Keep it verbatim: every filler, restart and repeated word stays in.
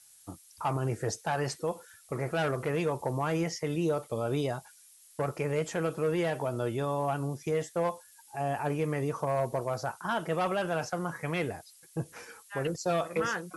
a manifestar esto, porque claro, lo que digo, como hay ese lío todavía, porque de hecho el otro día cuando yo anuncié esto, eh, alguien me dijo por WhatsApp, ah, que va a hablar de las almas gemelas. Por eso es,